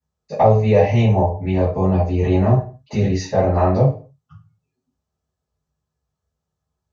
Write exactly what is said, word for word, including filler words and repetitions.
Al via hejmo, mia bona virino, diris Fernando.